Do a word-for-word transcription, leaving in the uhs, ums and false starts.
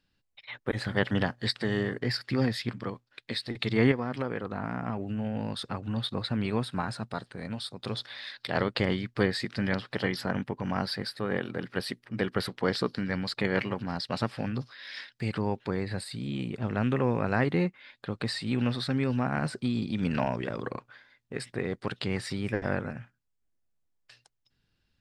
Pues a ver, mira, este, eso te iba a decir, bro. Este, quería llevar, la verdad, a unos, a unos dos amigos más aparte de nosotros. Claro que ahí, pues sí tendríamos que revisar un poco más esto del, del, presi- del presupuesto, tendremos que verlo más, más a fondo. Pero pues así, hablándolo al aire, creo que sí, unos dos amigos más y, y mi novia, bro. Este, porque sí, la verdad.